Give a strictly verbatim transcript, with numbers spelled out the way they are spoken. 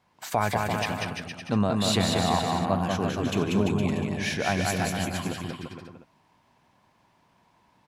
发展过程。那么显然啊，刚才说的九零五年是爱因斯坦提出的。